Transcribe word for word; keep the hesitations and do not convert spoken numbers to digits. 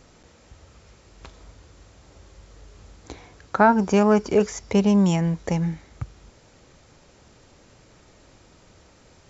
как делать эксперименты